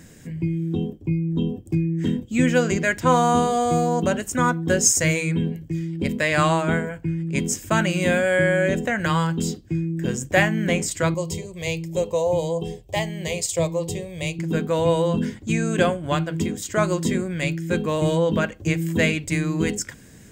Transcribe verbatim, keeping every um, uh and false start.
Usually they're tall, but it's not the same. If they are, it's funnier if they're not. 'Cause then they struggle to make the goal. Then they struggle to make the goal. You don't want them to struggle to make the goal, but if they do, it's